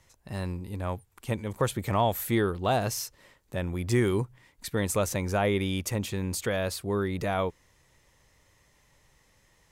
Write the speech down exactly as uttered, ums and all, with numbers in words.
And, you know, can, of course, we can all fear less than we do, experience less anxiety, tension, stress, worry, doubt.